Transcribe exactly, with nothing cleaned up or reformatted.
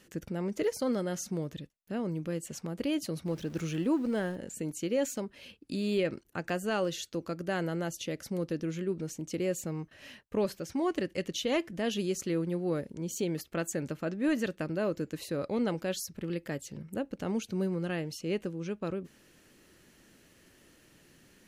к нам интерес, он на нас смотрит. Да? Он не боится смотреть, он смотрит дружелюбно, с интересом. И оказалось, что когда на нас человек смотрит дружелюбно, с интересом, просто смотрит, этот человек, даже если у него не семьдесят процентов от бедер, там, да, вот это все, он нам кажется привлекательным, да, потому что мы ему нравимся, и этого уже порой...